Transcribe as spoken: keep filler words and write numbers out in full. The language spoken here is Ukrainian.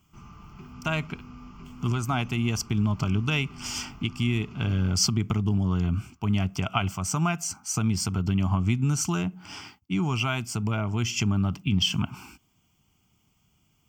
Так як ви знаєте, є спільнота людей, які е, собі придумали поняття альфа-самець, самі себе до нього віднесли і вважають себе вищими над іншими.